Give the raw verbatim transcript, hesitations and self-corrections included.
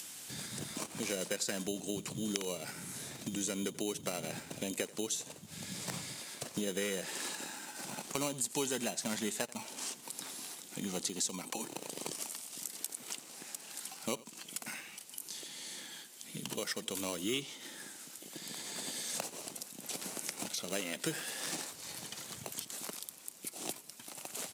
J'avais percé un beau gros trou, là, une douzaine de pouces par vingt-quatre pouces. Il y avait pas loin de dix pouces de glace quand je l'ai fait. Là. Je vais tirer sur ma pôle. Hop. Les broches sont tournoyées. On travaille un peu.